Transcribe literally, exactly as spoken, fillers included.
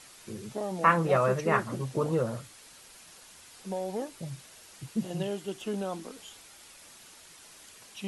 Firmware.ข้างเดียวอะไรสักอย่างคุ้นๆอยู่ Come over, and there's the two numbers.